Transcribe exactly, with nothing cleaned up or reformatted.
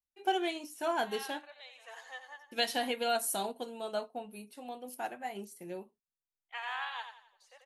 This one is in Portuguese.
Parabéns, sei lá, Ah, deixa. parabéns. Se tiver a revelação, quando me mandar o convite, eu mando um parabéns, entendeu? Ah, com certeza.